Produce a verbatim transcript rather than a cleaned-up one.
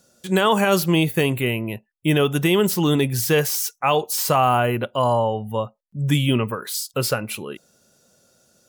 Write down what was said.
now has me thinking, you know, the Damon Saloon exists outside of the universe, essentially.